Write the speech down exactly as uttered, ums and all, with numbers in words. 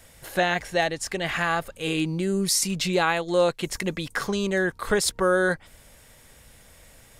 fact that it's going to have a new C G I look. It's going to be cleaner, crisper.